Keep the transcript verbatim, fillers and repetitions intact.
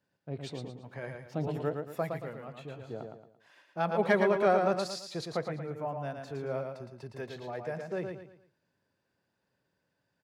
Excellent. Okay. Thank well, you very, thank you very much. Yeah. yeah. Um, okay, well, look, uh, let's just quickly move on then to, uh, to, to digital identity.